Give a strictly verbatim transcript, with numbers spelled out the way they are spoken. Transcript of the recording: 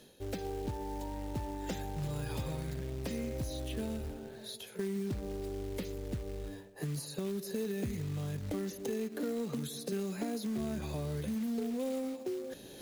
My heart beats just for you. And so today, my birthday girl, who still has my heart in a whirl,